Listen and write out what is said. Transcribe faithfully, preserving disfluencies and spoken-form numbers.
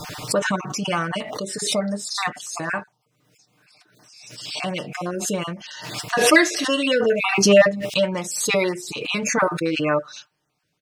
with Humpty on it. This is from the Snapchat. And it goes in. The first video that I did in this series, the intro video,